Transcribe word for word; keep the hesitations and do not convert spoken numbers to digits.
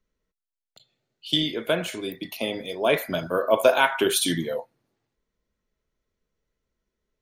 He eventually became a life member of the Actors Studio.